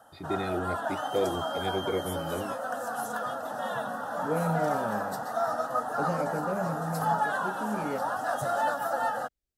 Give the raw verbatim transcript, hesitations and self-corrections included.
Si tiene algún artista o algún género que recomendarme. Bueno, o sea, cuéntame más o menos qué escuchas y